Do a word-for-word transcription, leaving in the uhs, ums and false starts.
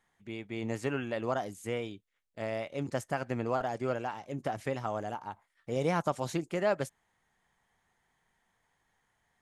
بي- بينزلوا ال- الورق ازاي، آه، امتى استخدم الورقه دي ولا لا، امتى اقفلها ولا لا. هي ليها تفاصيل كده بس.